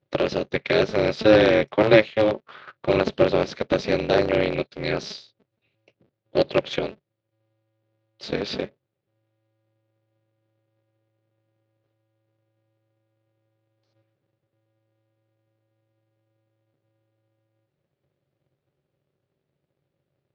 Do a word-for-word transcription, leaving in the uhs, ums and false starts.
Tras eso te quedas en ese colegio con las personas que te hacían daño y no tenías otra opción. Sí, sí.